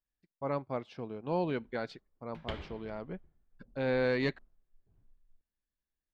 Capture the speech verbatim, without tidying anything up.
Paramparça oluyor. Ne oluyor bu gerçek paramparça oluyor abi? Ee, yakın